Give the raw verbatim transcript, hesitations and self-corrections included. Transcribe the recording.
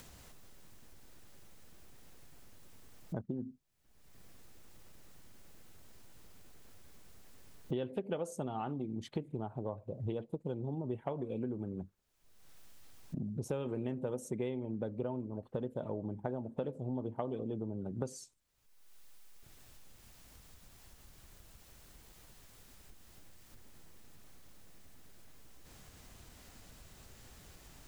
اكيد. هي الفكرة، بس أنا عندي مشكلتي مع حاجة واحدة، هي الفكرة إن هم بيحاولوا يقللوا منك بسبب إن أنت بس جاي من باك جراوند مختلفة أو من حاجة مختلفة، هم بيحاولوا يقللوا منك بس.